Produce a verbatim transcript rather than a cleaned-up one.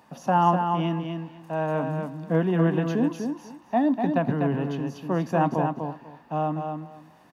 of sound in um, earlier religions and contemporary religions. For example, um,